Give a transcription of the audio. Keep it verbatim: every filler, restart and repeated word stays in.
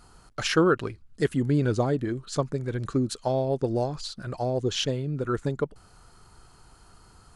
Assuredly, if you mean as I do, something that includes all the loss and all the shame that are thinkable.